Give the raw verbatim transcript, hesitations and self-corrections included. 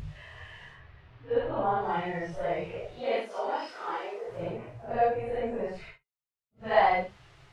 This one-liners, like, he had so much time to think about these things, and it's that